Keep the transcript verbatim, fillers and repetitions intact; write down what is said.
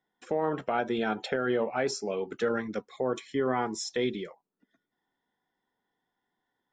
Formed by the Ontario Ice Lobe during the Port Huron Stadial.